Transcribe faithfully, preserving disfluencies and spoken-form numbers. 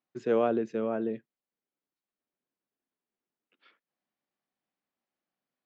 Se vale, se vale.